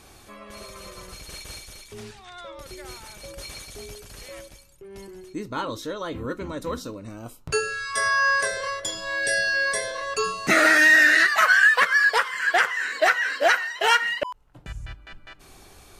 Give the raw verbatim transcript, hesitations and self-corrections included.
These battles sure like ripping my torso in half.